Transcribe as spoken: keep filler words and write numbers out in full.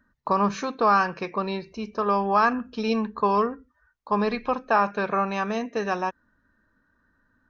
Conosciuto anche con il titolo One Clean Call, come riportato erroneamente dalla